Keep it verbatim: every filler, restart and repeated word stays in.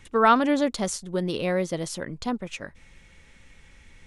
Barometers are tested when the air is at a certain temperature.